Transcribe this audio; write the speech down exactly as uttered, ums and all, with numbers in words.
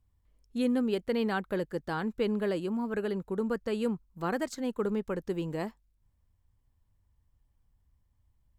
இன்னும் எத்தனை நாட்களுக்குத்தான் பெண்களையும் அவர்களின் குடும்பத்தையும் வரதட்சணை கொடுமைப்படுத்துவீங்க?